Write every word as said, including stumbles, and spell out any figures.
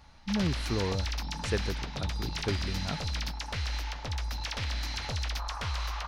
"No, Flora," said little Puggery, coolly enough.